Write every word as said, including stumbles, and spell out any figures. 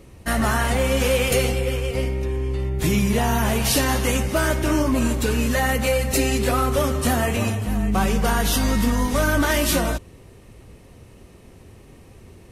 দেখবা তুমি চইলা গেছি জগৎ ছাড়ি পাইবা শুধু আমায়।